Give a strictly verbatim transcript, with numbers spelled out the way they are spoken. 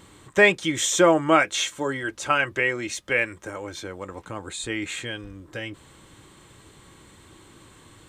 Thank you so much for your time, Bailey Spin. That was a wonderful conversation. Thank you.